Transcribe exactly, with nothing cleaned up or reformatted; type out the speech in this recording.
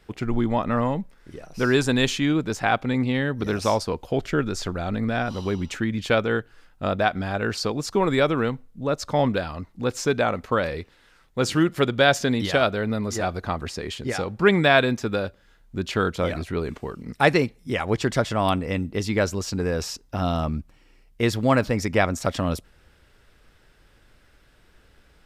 culture do we want in our home? Yes. There is an issue that's happening here, but yes. there's also a culture that's surrounding that, the way we treat each other, uh, that matters. So let's go into the other room. Let's calm down. Let's sit down and pray. Let's root for the best in each yeah. other, and then let's yeah. have the conversation. Yeah. So bring that into the, the church, I yeah. think is really important. I think, yeah, what you're touching on, and as you guys listen to this, um, is one of the things that Gavin's touching on is